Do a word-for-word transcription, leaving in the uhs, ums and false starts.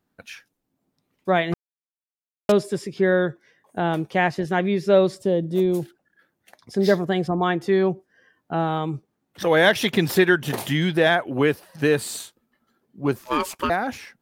Right. And those to secure um, caches. And I've used those to do some different things on mine too. Um, so I actually considered to do that with this, with this cache.